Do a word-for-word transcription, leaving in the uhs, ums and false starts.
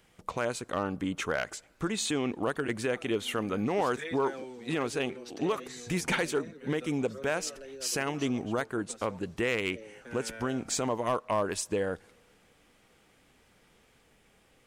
classic R and B tracks. Pretty soon, record executives from the North were, you know, saying, look, these guys are making the best sounding records of the day. Let's bring some of our artists there.